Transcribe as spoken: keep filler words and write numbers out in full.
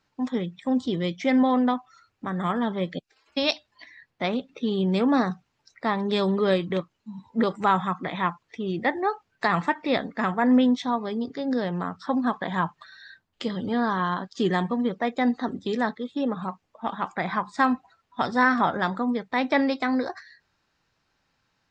không phải không chỉ về chuyên môn đâu, mà nó là về cái cái ấy. Đấy thì nếu mà càng nhiều người được được vào học đại học thì đất nước càng phát triển, càng văn minh so với những cái người mà không học đại học, kiểu như là chỉ làm công việc tay chân, thậm chí là cái khi mà học họ học đại học xong họ ra họ làm công việc tay chân đi chăng nữa